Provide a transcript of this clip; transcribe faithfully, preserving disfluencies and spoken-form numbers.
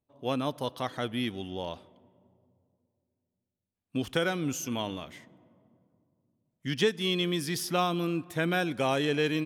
ونطق حبيب الله. Muhterem Müslümanlar, yüce dinimiz İslam'ın temel gayelerin